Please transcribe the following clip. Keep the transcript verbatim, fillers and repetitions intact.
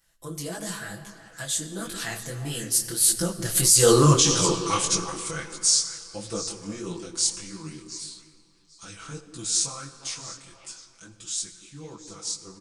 On the other hand, I should not have the means to stop the physiological after effects of that real experience. I had to sidetrack it and to secure thus a